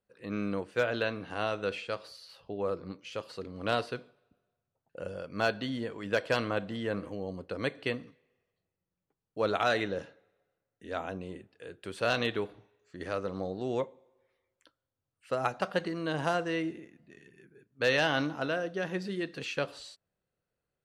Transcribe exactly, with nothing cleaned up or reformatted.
إنه فعلا هذا الشخص هو الشخص المناسب ماديا، وإذا كان ماديا هو متمكن والعائلة يعني تسانده في هذا الموضوع، فأعتقد أن هذا بيان على جاهزية الشخص.